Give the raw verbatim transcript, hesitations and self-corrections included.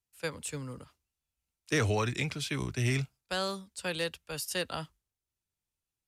femogtyve minutter. Det er hurtigt, inklusive det hele? Bad, toilet, børste tænder.